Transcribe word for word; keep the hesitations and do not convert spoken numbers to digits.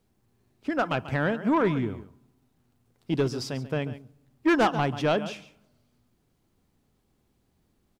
You're not my parent. Who are you? He does the same thing. You're not my judge.